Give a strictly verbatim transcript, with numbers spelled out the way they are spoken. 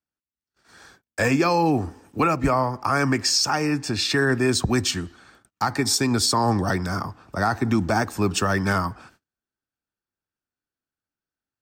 Hey, yo, what up, y'all? I am excited to share this with you. I could sing a song right now. Like I could do backflips right now.